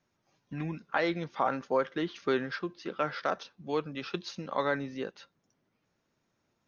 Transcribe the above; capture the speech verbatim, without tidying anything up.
Nun eigenverantwortlich für den Schutz ihrer Stadt wurden die Schützen organisiert.